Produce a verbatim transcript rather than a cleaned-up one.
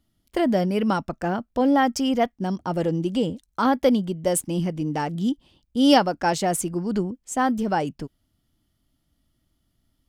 ಚಿತ್ರದ ನಿರ್ಮಾಪಕ ಪೊಲ್ಲಾಚಿ ರತ್ನಂ ಅವರೊಂದಿಗೆ ಆತನಿಗಿದ್ದ ಸ್ನೇಹದಿಂದಾಗಿ ಈ ಅವಕಾಶ ಸಿಗುವುದು ಸಾಧ್ಯವಾಯಿತು.